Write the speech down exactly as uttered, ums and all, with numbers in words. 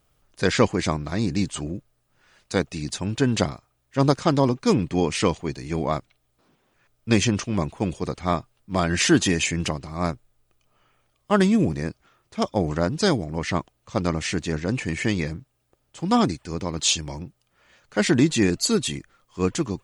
在社会上难以立足，在底层挣扎让他看到了更多社会的幽暗。内心充满困惑的他满世界寻找答案。二零一五年，他偶然在网络上看到了世界人权宣言，从那里得到了启蒙，开始理解自己和这个